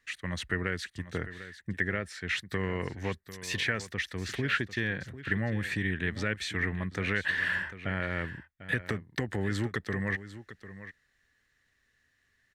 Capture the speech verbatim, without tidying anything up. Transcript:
что у нас появляются какие-то интеграции, что вот сейчас то, что вы слышите в прямом эфире или в записи уже в монтаже, это топовый звук, который может